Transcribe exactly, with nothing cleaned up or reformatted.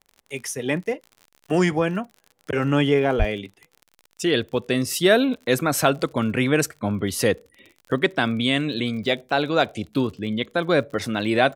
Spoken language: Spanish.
excelente, muy bueno, pero no llega a la élite. Sí, el potencial es más alto con Rivers que con Brissett. Creo que también le inyecta algo de actitud, le inyecta algo de personalidad